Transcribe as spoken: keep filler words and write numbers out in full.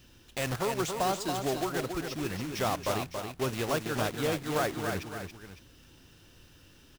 And her response is, well, we're going to put you in a new job, buddy, whether you like it or not. Yeah, you're right. We're going to